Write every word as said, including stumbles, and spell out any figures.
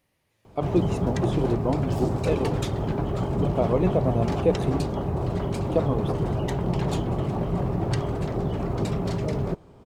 (Applaudissements sur les bancs du groupe R E M.) La parole est à Madame Catherine Kamowski.